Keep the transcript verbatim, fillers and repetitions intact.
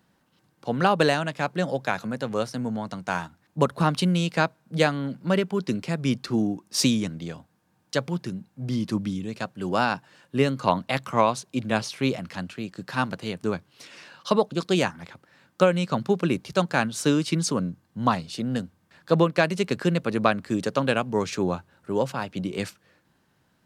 ผมเล่าไปแล้วนะครับเรื่องโอกาสของ Metaverse ในมุมมองต่างๆบทความชิ้นนี้ครับยังไม่ได้พูดถึงแค่ บี ทู ซี อย่างเดียวจะพูดถึง บี ทู บี ด้วยครับหรือว่าเรื่องของ across industry and country คือข้ามประเทศด้วยเขาบอกยกตัวอย่างนะครับกรณีของผู้ผลิตที่ต้องการซื้อชิ้นส่วนใหม่ชิ้นหนึ่งกระบวนการที่จะเกิดขึ้นในปัจจุบันคือจะต้องได้รับโบรชัวร์หรือว่าไฟล์ พี ดี เอฟ